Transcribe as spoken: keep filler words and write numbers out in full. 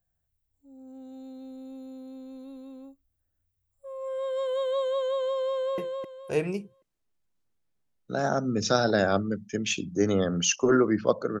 فاهمني؟ لا يا عم، سهلة يا عم، بتمشي الدنيا، مش كله بيفكر